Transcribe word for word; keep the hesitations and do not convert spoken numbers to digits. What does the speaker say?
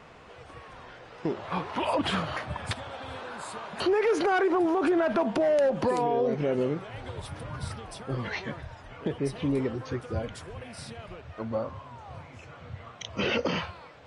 Nigga's not even looking at the ball, bro. Oh shit. Nigga the tic tac. About.